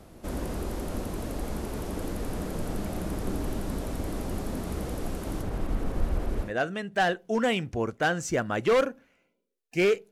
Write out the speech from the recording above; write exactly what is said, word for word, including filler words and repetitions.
Enfermedad mental una importancia mayor que